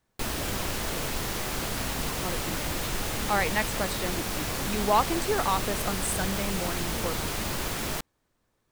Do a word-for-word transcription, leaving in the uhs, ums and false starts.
All right, next question. You walk into your office on Sunday morning for